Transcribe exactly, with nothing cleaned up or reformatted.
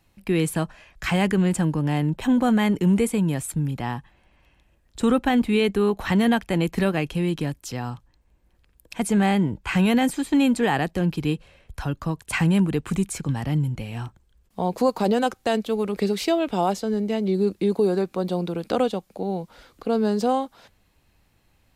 학교에서 가야금을 전공한 평범한 음대생이었습니다. 졸업한 뒤에도 관현악단에 들어갈 계획이었죠. 하지만 당연한 수순인 줄 알았던 길이 덜컥 장애물에 부딪히고 말았는데요. 어, 국악 관현악단 쪽으로 계속 시험을 봐왔었는데 한 일곱, 여덟 번 정도를 떨어졌고 그러면서